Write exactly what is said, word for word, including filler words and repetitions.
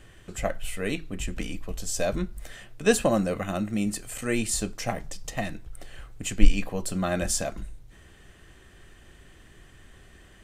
subtract three, which would be equal to seven. But this one, on the other hand, means three subtract ten, which would be equal to minus seven.